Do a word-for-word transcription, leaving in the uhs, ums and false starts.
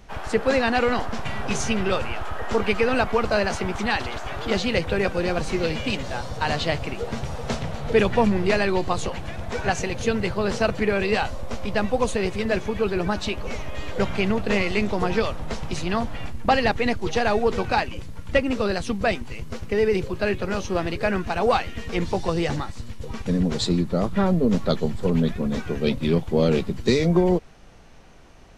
Se puede ganar o no, y sin gloria, porque quedó en la puerta de las semifinales, y allí la historia podría haber sido distinta a la ya escrita. Pero post-mundial algo pasó. La selección dejó de ser prioridad, y tampoco se defiende el fútbol de los más chicos, los que nutren el elenco mayor. Y si no, vale la pena escuchar a Hugo Tocali, técnico de la sub veinte, que debe disputar el torneo sudamericano en Paraguay en pocos días más. Tenemos que seguir trabajando, no está conforme con estos veintidós jugadores que tengo.